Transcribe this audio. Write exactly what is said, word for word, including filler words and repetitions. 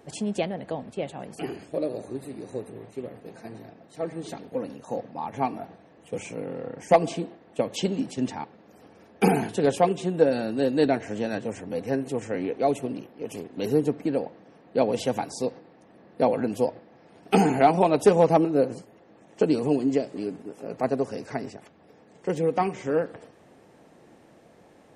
请你简短的给我们介绍一下。后来我回去以后，就基本上被看起来了。枪声响过了以后，马上呢就是双清，叫清理清查。这个双清的那那段时间呢，就是每天就是要求你，就每天就逼着我，要我写反思，要我认错。然后呢，最后他们的这里有份文件，你呃大家都可以看一下。这就是当时